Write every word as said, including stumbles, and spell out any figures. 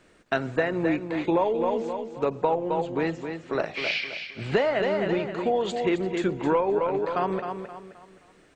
and then we clothed the bones with flesh. Then we caused him to grow and come